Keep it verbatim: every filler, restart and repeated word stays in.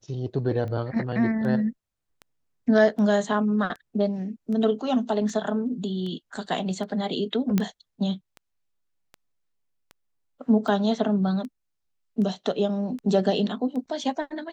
Sih itu beda banget sama yang di Pret. Mm-mm. nggak nggak sama. Dan menurutku yang paling serem di K K N Desa Penari itu mbahnya. Mukanya serem banget. Mbah Tok yang jagain aku lupa siapa namanya.